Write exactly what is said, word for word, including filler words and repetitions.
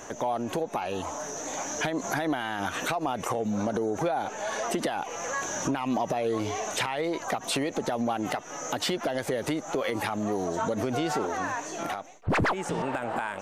กรทั่วไปให้ให้มาเข้ามาชมมาดูเพื่อที่จะนำเอาไปใช้กับชีวิตประจำวันกับอาชีพการเกษตรที่ตัวเองทำอยู่บนพื้นที่สูงนะครับที่สูงต่างๆ